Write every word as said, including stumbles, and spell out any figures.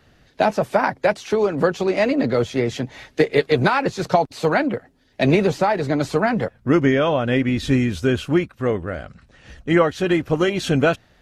That's a fact. That's true in virtually any negotiation. If not, it's just called surrender. And neither side is going to surrender. Rubio on A B C's This Week program. New York City police investigate